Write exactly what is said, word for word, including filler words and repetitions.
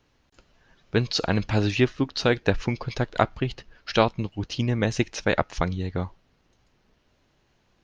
Wenn zu einem Passagierflugzeug der Funkkontakt abbricht, starten routinemäßig zwei Abfangjäger.